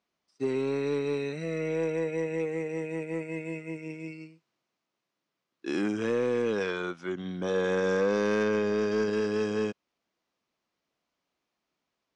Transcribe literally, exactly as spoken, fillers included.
say to every man